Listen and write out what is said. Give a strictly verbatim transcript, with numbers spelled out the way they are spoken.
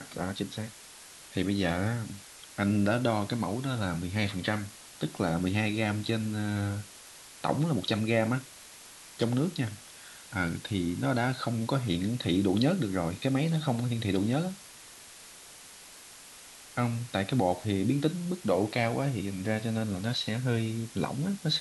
Đó, chính xác. Thì bây giờ á, anh đã đo cái mẫu đó là mười hai phần trăm, tức là mười hai gram trên ờ, tổng là một trăm gram á, trong nước nha. Ờ, thì nó đã không có hiển thị độ nhớt được rồi, cái máy nó không có hiển thị độ nhớt á. Không, tại cái bột thì biến tính mức độ cao quá thì thành ra cho nên là nó sẽ hơi lỏng á, nó